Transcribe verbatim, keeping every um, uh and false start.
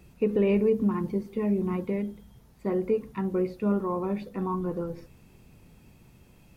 He played with Manchester United, Celtic and Bristol Rovers among others.